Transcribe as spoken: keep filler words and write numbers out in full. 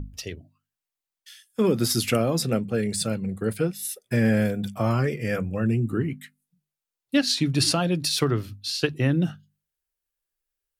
table. Hello, this is Giles, and I'm playing Simon Griffith, and I am learning Greek. Yes, you've decided to sort of sit in